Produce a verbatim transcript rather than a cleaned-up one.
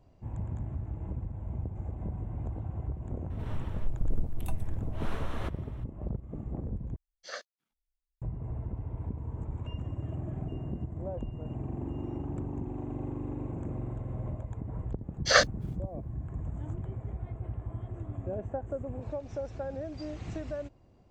Ja, ich dachte, du bekommst aus deinem Handy zu deinem